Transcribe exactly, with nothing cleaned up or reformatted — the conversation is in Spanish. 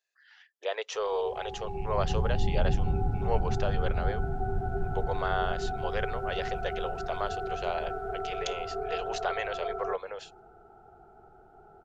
Le han hecho, han hecho nuevas obras y ahora es un nuevo estadio Bernabéu, un poco más moderno. Hay gente a quien le gusta más, otros a, a quien les, les gusta menos, a mí por lo menos